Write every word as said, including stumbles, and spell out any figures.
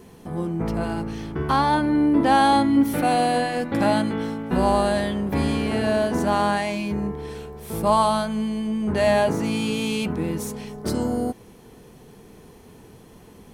Unter andern Völkern wollen wir sein, von der See bis zu